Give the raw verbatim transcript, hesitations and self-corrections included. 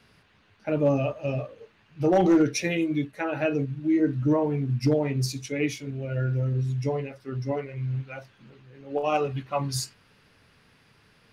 kind of a, a the longer the chain, you kind of had a weird growing join situation where there was join after join, and that in a while it becomes